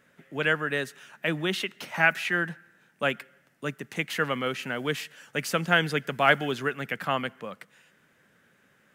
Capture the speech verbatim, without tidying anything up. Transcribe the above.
whatever it is, I wish it captured like like the picture of emotion. I wish like sometimes like the Bible was written like a comic book.